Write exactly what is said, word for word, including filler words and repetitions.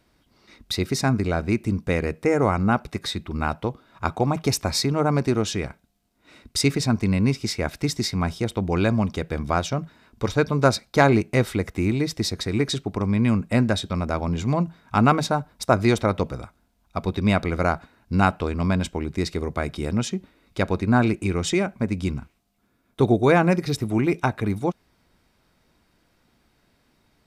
Ψήφισαν δηλαδή την περαιτέρω ανάπτυξη του ΝΑΤΟ ακόμα και στα σύνορα με τη Ρωσία. Ψήφισαν την ενίσχυση αυτής της συμμαχίας των πολέμων και επεμβάσεων, προσθέτοντας κι άλλη έφλεκτη ύλη στις εξελίξεις που προμηνύουν ένταση των ανταγωνισμών ανάμεσα στα δύο στρατόπεδα. Από τη μία πλευρά ΝΑΤΟ, Ηνωμένες Πολιτείες και Ευρωπαϊκή Ένωση, και από την άλλη η Ρωσία με την Κίνα. Το ΚΚΕ ανέδειξε στη Βουλή ακριβώς